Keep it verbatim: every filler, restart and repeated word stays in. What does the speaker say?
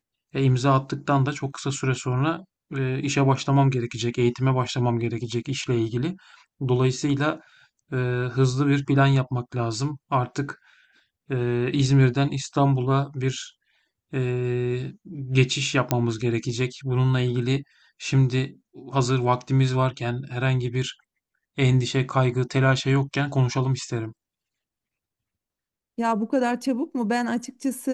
E, imza attıktan da çok kısa süre sonra e, işe başlamam gerekecek, eğitime başlamam gerekecek işle ilgili. Dolayısıyla e, hızlı bir plan yapmak lazım. Artık e, İzmir'den İstanbul'a bir e, geçiş yapmamız gerekecek. Bununla ilgili şimdi hazır vaktimiz varken, herhangi bir endişe, kaygı, telaşa yokken konuşalım isterim. Ya bu kadar çabuk mu? Ben açıkçası